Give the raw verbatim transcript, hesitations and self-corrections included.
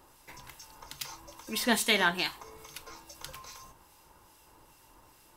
I'm just going to stay down here.